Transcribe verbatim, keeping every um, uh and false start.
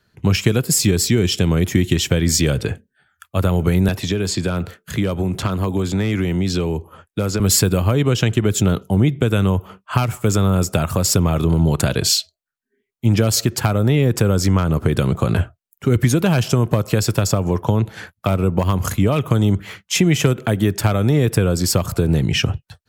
مشکلات سیاسی و اجتماعی توی کشوری زیاده. آدمو به این نتیجه رسیدن خیابون تنها گزینه‌ای روی میزه و لازم صداهایی باشن که بتونن امید بدن و حرف بزنن از درخواست مردم معترض. اینجاست که ترانه اعتراضی معنا پیدا میکنه. تو اپیزود هشتم پادکست تصور کن قراره با هم خیال کنیم چی میشد اگه ترانه اعتراضی ساخته نمیشد.